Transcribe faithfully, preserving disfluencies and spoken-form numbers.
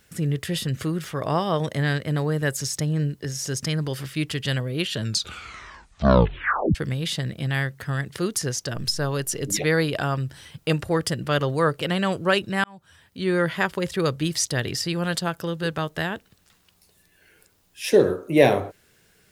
nutrition food for all in a in a way that sustain is sustainable for future generations. Information in our current food system. So it's it's yeah. very um, important, vital work. And I know right now you're halfway through a beef study. So you want to talk a little bit about that? Sure. Yeah.